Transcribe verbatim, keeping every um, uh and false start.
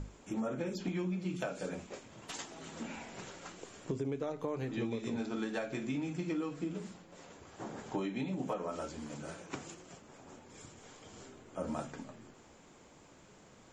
ये मर गए, इसमें योगी जी क्या करें? तो जिम्मेदार कौन है? योगी जी ने तो ले जाके दी नहीं थी कि लोग पी लो। कोई भी नहीं, ऊपर वाला जिम्मेदार है, परमात्मा।